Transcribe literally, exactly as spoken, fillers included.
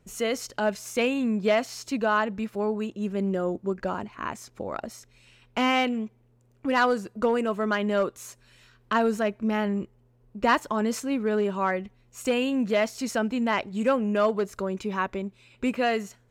consist of saying yes to God before we even know what God has for us. And when I was going over my notes, I was like, man, that's honestly really hard. Saying yes to something that you don't know what's going to happen. Because